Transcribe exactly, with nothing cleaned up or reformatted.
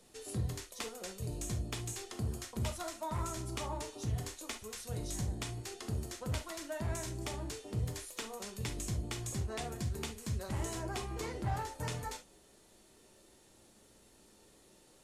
century. Was a once called gentle persuasion. But if we learn from history, there is nothing.